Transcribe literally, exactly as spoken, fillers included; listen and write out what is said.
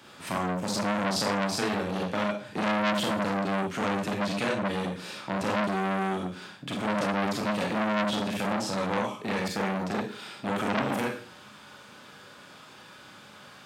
Enfin, forcément, dans ça, on sait, il n'y a pas énormément de choses en termes de pluralité musicale, mais en termes de, du coup, en termes d'électronique, il y a énormément de choses différentes à voir et à expérimenter. Donc, euh, en fait,